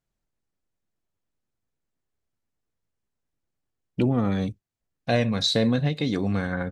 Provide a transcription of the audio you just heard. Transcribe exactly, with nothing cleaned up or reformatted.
Đúng rồi. Ê mà xem mới thấy cái vụ mà